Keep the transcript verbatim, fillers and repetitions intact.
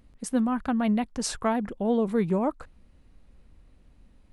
Is the mark on my neck described all over York?